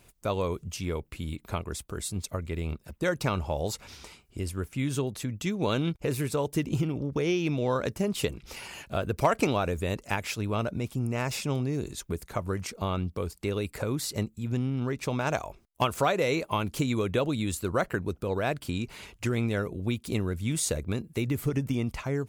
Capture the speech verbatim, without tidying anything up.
fellow G O P congresspersons are getting at their town halls. His refusal to do one has resulted in way more attention. Uh, the parking lot event actually wound up making national news with coverage on both Daily Kos and even Rachel Maddow. On Friday, on K U O W's The Record with Bill Radke, during their Week in Review segment, they devoted the entire